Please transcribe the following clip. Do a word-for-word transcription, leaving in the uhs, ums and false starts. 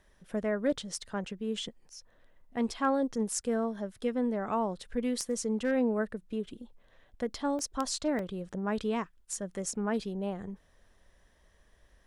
for their richest contributions, and talent and skill have given their all to produce this enduring work of beauty that tells posterity of the mighty acts of this mighty man.